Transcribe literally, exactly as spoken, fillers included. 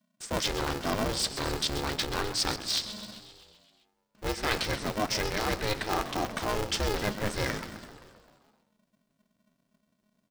forty-nine dollars and ninety-nine cents. We thank you for watching the I B card dot com two-minute review.